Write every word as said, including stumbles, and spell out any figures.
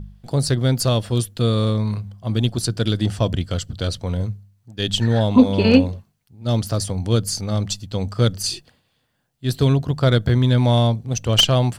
Consecvența a fost, uh, am venit cu setările din fabrică, aș putea spune. Deci nu am, okay. uh, n-am stat să o învăț, n-am citit-o în cărți. Este un lucru care pe mine m-a, nu știu, așa am,